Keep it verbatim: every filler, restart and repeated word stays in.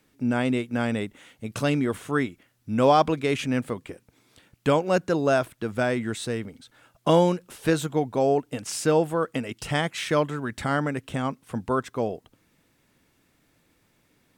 nine eight nine eight and claim your free, no-obligation info kit. Don't let the left devalue your savings. Own physical gold and silver in a tax-sheltered retirement account from Birch Gold.